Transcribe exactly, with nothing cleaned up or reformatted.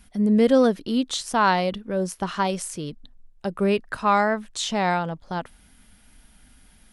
In the middle of each side rose the high seat, a great carved chair on a platform.